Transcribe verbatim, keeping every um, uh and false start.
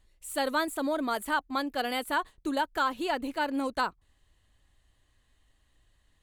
सर्वांसमोर माझा अपमान करण्याचा तुला काही अधिकार नव्हता.